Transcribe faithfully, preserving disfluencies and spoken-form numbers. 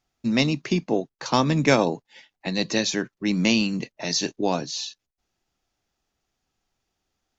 many people come and go, and the desert remained as it was.